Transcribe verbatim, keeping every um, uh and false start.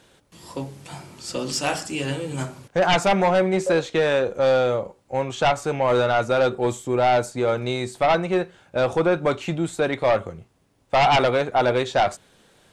خب سوال سختیه، نمیدونم. اصلا مهم نیستش که اون شخص مورد نظرت اسطوره است یا نیست، فقط اینکه خودت با کی دوست داری کار کنی، فقط علاقه علاقه شخص.